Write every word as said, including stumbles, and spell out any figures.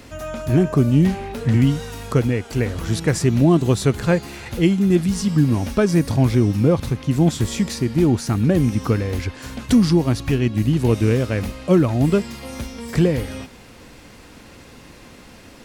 L'inconnu, lui, connaît Claire jusqu'à ses moindres secrets et il n'est visiblement pas étranger aux meurtres qui vont se succéder au sein même du collège. Toujours inspiré du livre de R M Holland, Claire.